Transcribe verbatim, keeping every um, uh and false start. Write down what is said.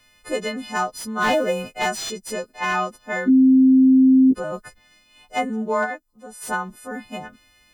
couldn't help smiling as she took out her book and worked the sum for him.